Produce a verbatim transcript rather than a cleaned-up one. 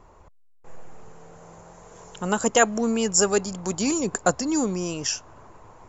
она хотя бы умеет заводить будильник а ты не умеешь